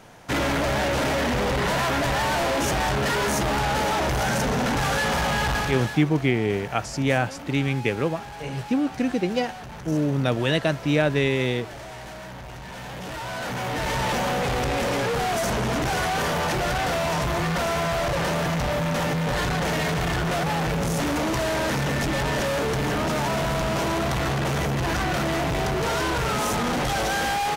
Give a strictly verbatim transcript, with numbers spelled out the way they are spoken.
Que un tipo que hacía streaming de broma. El tipo creo que tenía una buena cantidad de...